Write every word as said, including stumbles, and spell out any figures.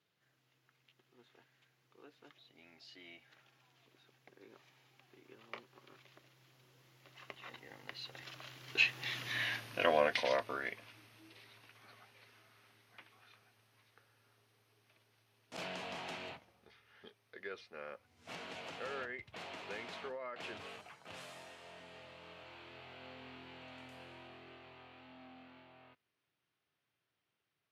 Go this way. Go this way. So you can see. There you go. There you go. Try to get on this side. They don't want to cooperate. I guess not. Alright, thanks for watching.